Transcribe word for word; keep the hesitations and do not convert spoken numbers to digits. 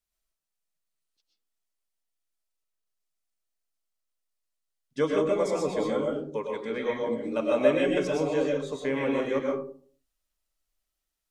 Yo creo que más emocional, porque te digo, la pandemia empezamos ya a sufrir en Nueva York